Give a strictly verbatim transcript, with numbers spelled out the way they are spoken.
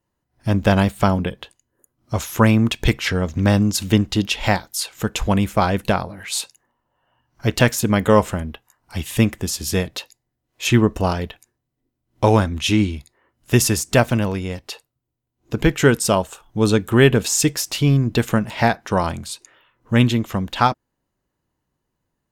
And then I found it. A framed picture of men's vintage hats for twenty-five dollars. I texted my girlfriend, "I think this is it." She replied, "O M G, this is definitely it." The picture itself was a grid of sixteen different hat drawings, ranging from top